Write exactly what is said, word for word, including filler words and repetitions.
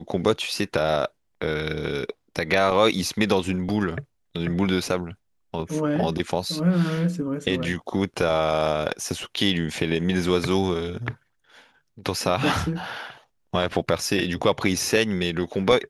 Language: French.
Au combat, tu sais, t'as euh, t'as Gaara, il se met dans une boule, dans une boule de sable en, Ouais, en ouais, défense. ouais, ouais, c'est vrai, c'est Et vrai. du coup, t'as Sasuke, il lui fait les mille oiseaux euh, dans Pour sa. percer. Ouais, pour percer. Et du coup, après, il saigne, mais le combat.